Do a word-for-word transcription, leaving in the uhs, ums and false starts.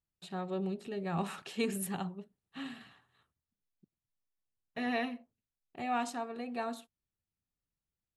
Achava muito legal quem usava. É, é, eu achava legal.